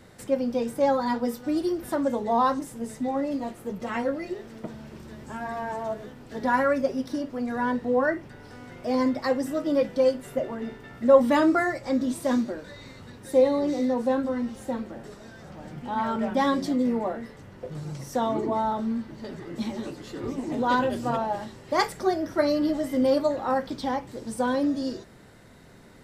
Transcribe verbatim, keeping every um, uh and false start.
Thanksgiving Day sale, and I was reading some of the logs this morning. That's the diary, uh, the diary that you keep when you're on board. And I was looking at dates that were November and December, sailing in November and December, um, down to New York. So um, a lot of uh, that's Clinton Crane. He was the naval architect that designed the